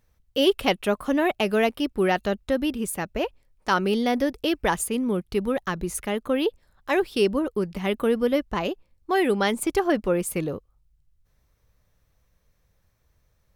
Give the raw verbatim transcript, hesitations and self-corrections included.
এই ক্ষেত্ৰখনৰ এগৰাকী পুৰাতত্ত্ববিদ হিচাপে, তামিলনাডুত এই প্ৰাচীন মূৰ্তিবোৰ আৱিষ্কাৰ কৰি আৰু সেইবোৰ উদ্ধাৰ কৰিবলৈ পাই মই ৰোমাঞ্চিত হৈ পৰিছিলোঁ।